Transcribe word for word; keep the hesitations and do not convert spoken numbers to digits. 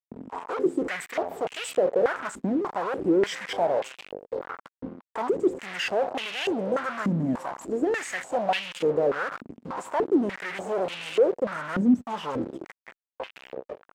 Эти конструкции чувствуют поверхность мимо того девичьих шаров. Кондитерский мешок наливает немного майонеза, срезая совсем маленький уголок и ставим на импровизированную вилку майонезом с ножом.